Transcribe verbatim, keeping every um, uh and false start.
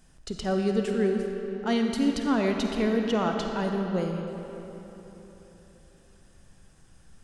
To tell you the truth, I am too tired to care a jot either way.